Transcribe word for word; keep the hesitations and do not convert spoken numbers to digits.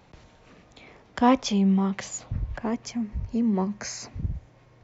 катя и макс катя и макс